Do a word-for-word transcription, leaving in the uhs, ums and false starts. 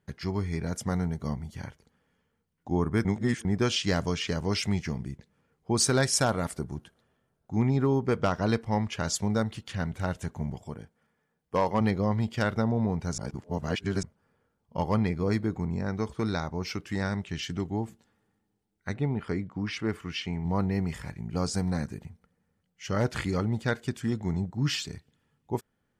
تعجب و حیرت منو نگاه میکرد. گربه نوگش داشت یواش یواش میجنبید. حوصله‌اش سر رفته بود. گونی رو به بغل پام چسبوندم که کمتر تکون بخوره. به آقا نگاه میکردم و منتظر بودم. آقا نگاهی به گونی انداخت و لباشو توی هم کشید و گفت اگه میخوایی گوش بفروشیم ما نمیخریم، لازم نداریم. شاید خیال میکرد که توی گونی گوشته. گفت